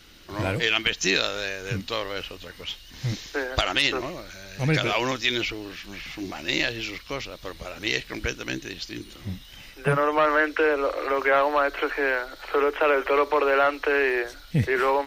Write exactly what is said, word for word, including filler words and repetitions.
¿no? Claro. Y la embestida de, del toro es otra cosa. Sí. Para mí, ¿no? Hombre, cada pero... uno tiene sus, sus manías y sus cosas, pero para mí es completamente distinto. Yo normalmente lo, lo que hago, maestro, es que suelo echar el toro por delante y, y luego